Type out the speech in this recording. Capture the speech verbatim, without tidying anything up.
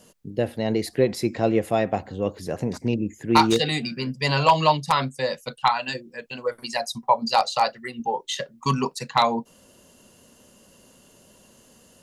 Definitely, and it's great to see Kaliafai back as well, because I think it's nearly three Absolutely. years. Absolutely, it's been a long, long time for, for Cal. I, know, I don't know whether he's had some problems outside the ring, but good luck to Cal.